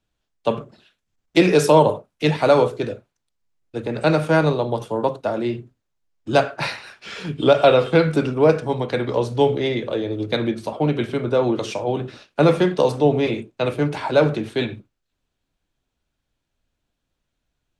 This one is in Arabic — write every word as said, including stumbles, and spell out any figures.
طب ايه الاثاره، ايه الحلاوه في كده؟ لكن انا فعلا لما اتفرجت عليه، لا لا انا فهمت دلوقتي هم كانوا بيقصدهم ايه، يعني اللي كانوا بينصحوني بالفيلم ده ويرشحوا لي، انا فهمت قصدهم ايه، انا فهمت حلاوه الفيلم.